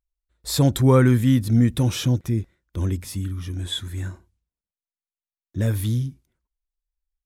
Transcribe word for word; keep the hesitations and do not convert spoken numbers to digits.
Sans toi le vide m'eût enchanté dans l'exil où je me souviens. La vie